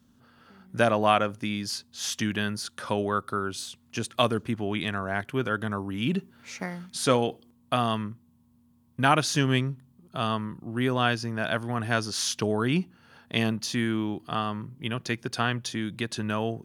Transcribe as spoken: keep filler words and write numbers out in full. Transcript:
that a lot of these students, coworkers, just other people we interact with are going to read. Sure. So, um, not assuming, um, realizing that everyone has a story, and to, um, you know, take the time to get to know